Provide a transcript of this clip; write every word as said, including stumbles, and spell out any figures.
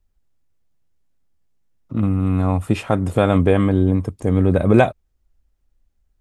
مم، هو مفيش حد فعلا بيعمل اللي انت بتعمله ده، لا.